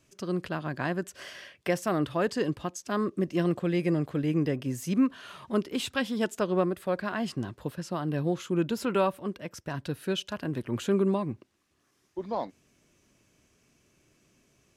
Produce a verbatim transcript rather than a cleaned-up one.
Clara Geiwitz gestern und heute in Potsdam mit ihren Kolleginnen und Kollegen der G sieben. Und ich spreche jetzt darüber mit Volker Eichner, Professor an der Hochschule Düsseldorf und Experte für Stadtentwicklung. Schönen guten Morgen. Guten Morgen.